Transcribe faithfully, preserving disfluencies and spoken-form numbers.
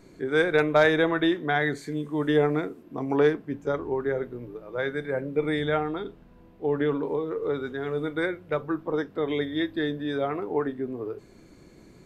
ഇത് രണ്ടായിരം അടി മാഗസിനിൽ കൂടിയാണ് നമ്മൾ പിക്ചർ ഓടി ഇറക്കുന്നത്. അതായത് രണ്ട് റീലാണ് ഓടിയുള്ളൂ. ഇത് ഞങ്ങൾ എന്നിട്ട് ഡബിൾ പ്രൊജക്ടറിലേക്ക് ചേഞ്ച് ചെയ്താണ് ഓടിക്കുന്നത്.